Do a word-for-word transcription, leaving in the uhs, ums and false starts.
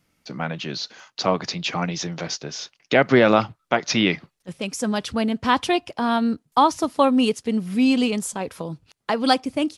managers targeting Chinese investors. Gabriella, back to you. Thanks so much, Wayne and Patrick. Um, also for me, it's been really insightful. I would like to thank